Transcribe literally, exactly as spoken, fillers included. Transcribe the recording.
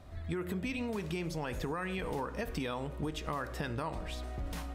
You're competing with games like Terraria or F T L, which are ten dollars.